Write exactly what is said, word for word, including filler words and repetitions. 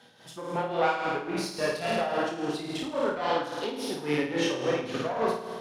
Facebook Mobile app with at least uh, ten dollars, you will receive two hundred dollars instantly in additional winnings, regardless